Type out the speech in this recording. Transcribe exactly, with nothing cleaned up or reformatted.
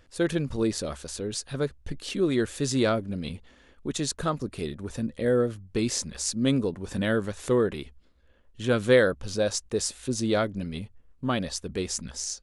Certain police officers have a peculiar physiognomy, which is complicated with an air of baseness mingled with an air of authority. Javert possessed this physiognomy, minus the baseness.